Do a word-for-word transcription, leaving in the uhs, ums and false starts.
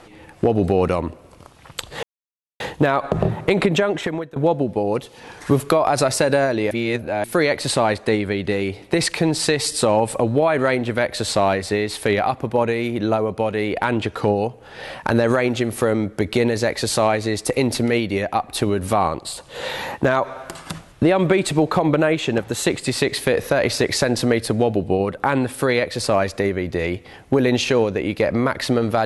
wobble board on. Now, in conjunction with the wobble board, we've got, as I said earlier, the free exercise D V D. This consists of a wide range of exercises for your upper body, lower body and your core, and they're ranging from beginners exercises to intermediate up to advanced. Now, the unbeatable combination of the sixty-six fit thirty-six centimetre wobble board and the free exercise D V D will ensure that you get maximum value